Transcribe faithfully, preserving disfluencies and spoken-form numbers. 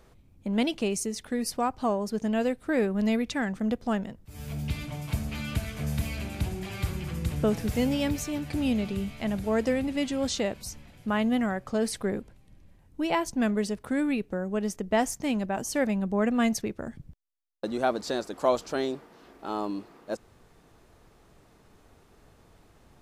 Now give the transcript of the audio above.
In many cases, crews swap hulls with another crew when they return from deployment. Both within the M C M community and aboard their individual ships, minemen are a close group. We asked members of Crew Reaper what is the best thing about serving aboard a minesweeper. You have a chance to cross-train. Um,